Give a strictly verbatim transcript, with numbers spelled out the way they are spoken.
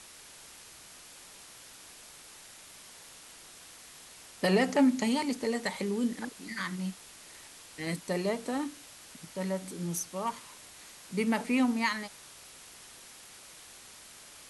ثلاثة متهيألي ثلاثة حلوين أوي يعني. آه، ثلاثة، ثلاث مصباح بما فيهم يعني.